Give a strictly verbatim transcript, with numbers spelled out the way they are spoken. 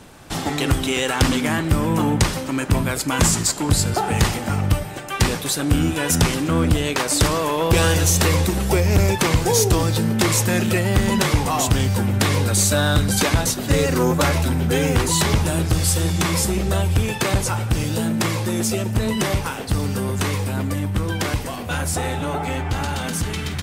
Aunque no quiera me ganó. No me pongas más excusas, baby. Dile a tus amigas que no llegas hoy. Ganaste tu juego, estoy en tus terrenos. Me compré las ansias de robarte un beso. Las luces dulces mágicas, el ambiente siempre no. Solo déjame probar, pase lo que pase.